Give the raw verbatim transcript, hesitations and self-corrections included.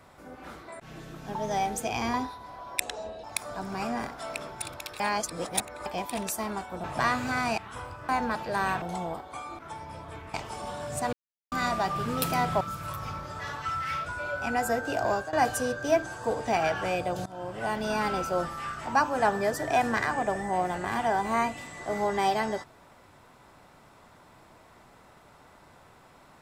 Và bây giờ em sẽ đóng máy lại. Guys, để gặp cái phần sai mặt của nó ba mươi hai ạ. Sai mặt là đồng hồ ạ. Sai mặt ba mươi hai và kính mica cổ. Em đã giới thiệu rất là chi tiết cụ thể về đồng hồ Urania này rồi. Các bác vui lòng nhớ giúp em mã của đồng hồ là mã R hai. Đồng hồ này đang được